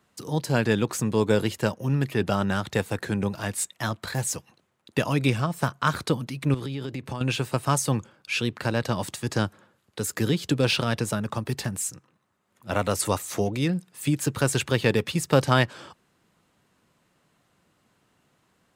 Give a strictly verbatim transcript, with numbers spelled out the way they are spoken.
Das Urteil der Luxemburger Richter unmittelbar nach der Verkündung als Erpressung. Der EuGH verachte und ignoriere die polnische Verfassung, schrieb Kaleta auf Twitter. Das Gericht überschreite seine Kompetenzen. Radosław Vogel, Vizepressesprecher der PiS-Partei